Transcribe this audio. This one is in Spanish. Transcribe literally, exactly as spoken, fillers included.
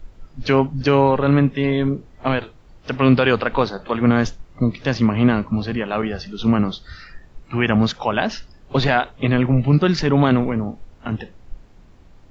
Yo, yo realmente, a ver, te preguntaría otra cosa. ¿Tú alguna vez como que te has imaginado cómo sería la vida si los humanos tuviéramos colas? O sea, en algún punto el ser humano, bueno, ante